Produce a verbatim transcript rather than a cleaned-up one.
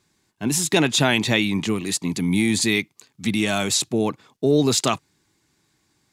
And this is going to change how you enjoy listening to music, video, sport, all the stuff.